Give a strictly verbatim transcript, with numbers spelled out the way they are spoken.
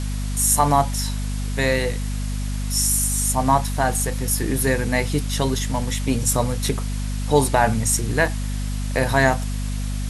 sanat ve sanat felsefesi üzerine hiç çalışmamış bir insanın çıkıp poz vermesiyle e, hayat